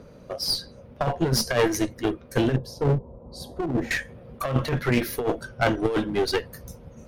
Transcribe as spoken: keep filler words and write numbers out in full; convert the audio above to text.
Popular styles include calypso, spoosh, contemporary folk and world music.